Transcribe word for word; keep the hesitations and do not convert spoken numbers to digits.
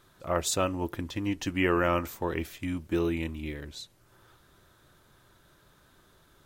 our sun will continue to be around for a few billion years.